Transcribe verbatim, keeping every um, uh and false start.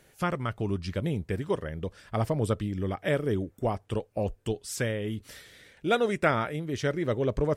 farmacologicamente, ricorrendo alla famosa pillola R U quattro otto sei. La novità invece arriva con l'approvazione